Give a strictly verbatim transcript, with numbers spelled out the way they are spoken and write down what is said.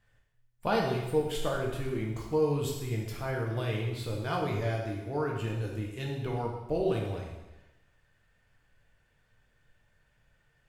Finally, folks started to enclose the entire lane, so now we had the origin of the indoor bowling lane.